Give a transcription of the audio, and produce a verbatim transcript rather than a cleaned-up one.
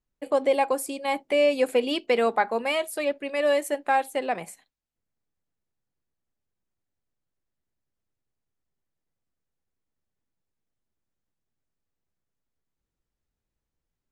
lejos de la cocina esté, yo feliz, pero para comer soy el primero de sentarse en la mesa.